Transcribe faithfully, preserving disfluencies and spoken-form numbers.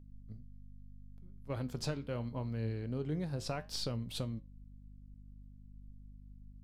hvor han fortalte om, om øh, noget Lynge havde sagt, som, som